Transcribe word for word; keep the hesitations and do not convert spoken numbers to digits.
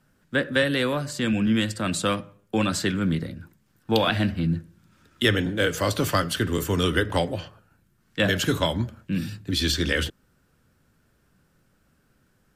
Hvad, hvad laver ceremonimesteren så under selve middagen? Hvor er han henne? Jamen, øh, først og fremmest skal du have fundet ud af, hvem kommer. Ja. Hvem skal komme? Mm. Det vil sige, at skal laves